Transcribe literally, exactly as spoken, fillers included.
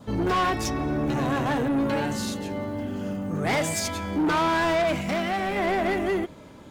Watch and rest, rest my head.